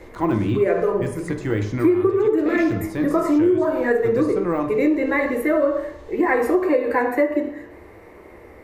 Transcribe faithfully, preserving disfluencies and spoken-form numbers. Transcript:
economy is the situation around education. Since because he knew what he has been doing. He didn't deny it. He said, well, yeah, it's okay, you can take it.